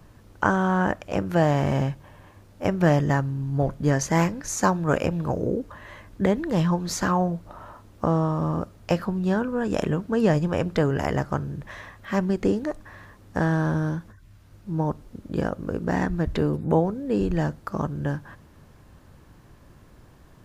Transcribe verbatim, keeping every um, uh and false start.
à, em về em về là một giờ sáng, xong rồi em ngủ. Đến ngày hôm sau uh, em không nhớ lúc đó dậy lúc mấy giờ, nhưng mà em trừ lại là còn hai mươi tiếng á. uh, một giờ mười ba mà trừ bốn đi là còn uh,